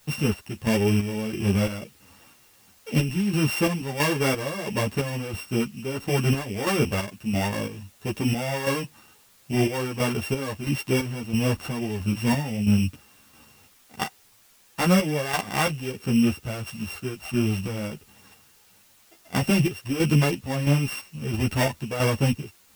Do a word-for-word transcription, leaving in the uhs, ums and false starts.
This could probably relate with that. And Jesus sums a lot of that up by telling us that, therefore, do not worry about tomorrow. For tomorrow will worry about itself. Each day has enough trouble of its own. And I, I know what I, I get from this passage of Scripture is that I think it's good to make plans, as we talked about. I think it's